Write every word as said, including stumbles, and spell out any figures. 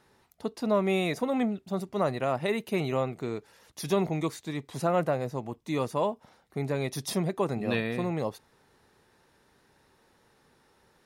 토트넘이 손흥민 선수뿐 아니라 해리 케인 이런 그 주전 공격수들이 부상을 당해서 못 뛰어서 굉장히 주춤했거든요. 네. 손흥민 없